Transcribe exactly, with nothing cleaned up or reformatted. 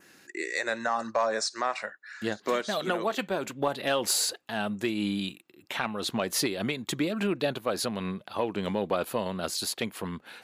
in a non-biased matter. Yeah. But now, now know, what about what else um, the cameras might see? I mean, to be able to identify someone holding a mobile phone as distinct from